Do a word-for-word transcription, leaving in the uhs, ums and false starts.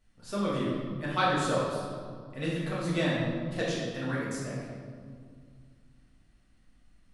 Some of you, and hide yourselves, and if it comes again, catch it and wring its neck.